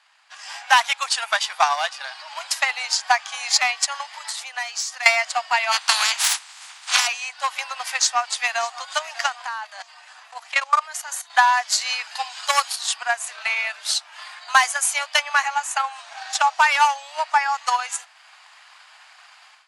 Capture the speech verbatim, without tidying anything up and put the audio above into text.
Tá aqui curtindo o festival, né, Tina? Tô muito feliz de estar aqui, gente. Eu não pude vir na estreia de Alpaió dois. E aí, tô vindo no Festival de Verão. Tô tão encantada, porque eu amo essa cidade, como todos os brasileiros. Mas, assim, eu tenho uma relação de Alpaió um, Alpaió dois.